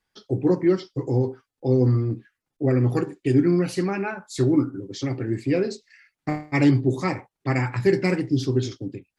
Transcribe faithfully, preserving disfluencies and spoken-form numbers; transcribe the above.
o propios, o, o, o a lo mejor que duren una semana, según lo que son las periodicidades, para empujar, para hacer targeting sobre esos contenidos.